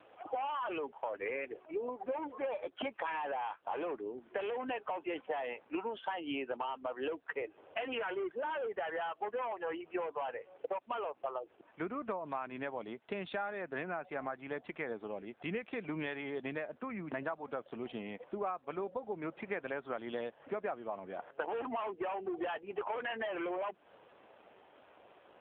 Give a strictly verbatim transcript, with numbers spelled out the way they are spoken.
ကွာလို့ခေါ်တယ်လူသုံးတဲ့အချစ်ခံရတာဘာလို့တော့တလုံးနဲ့ကောက်ချက်ချရင်လူလူဆိုင်ရည်သမားမလုပ်ခဲ့အဲ့ဒီကလေးလှလိုက်တာဗျာကိုပြောအောင်ကျော်ကြီးပြောသွားတယ်တော့မှတ်လို့ဆက်လို့လူတို့တော်အမှာအနေနဲ့ပေါ့လေထင်ရှားတဲ့သတင်းစာဆရာမကြီးလည်းဖြစ်ခဲ့တယ်ဆိုတော့လေဒီနေ့ခေတ်လူငယ်တွေအနေနဲ့အတူယူနိုင်ကြဖို့အတွက်ဆိုလို့ရှိရင်သူကဘလို့ပုံကိုမျိုးဖြစ်ခဲ့တယ်လဲဆိုတာလေးလည်းပြောပြပေးပါတော့ဗျာသဘောမောက်ကြောင်းသူဗျာဒီတခေါက်နဲ့လည်းလုံလောက်